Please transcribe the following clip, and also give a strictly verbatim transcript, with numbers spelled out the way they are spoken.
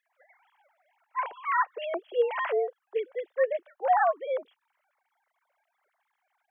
This is for the twelve inch.